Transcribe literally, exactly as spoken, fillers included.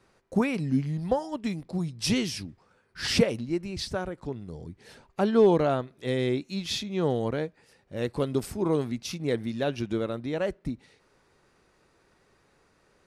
quello, il modo in cui Gesù sceglie di stare con noi. Allora eh, il Signore, eh, quando furono vicini al villaggio dove erano diretti,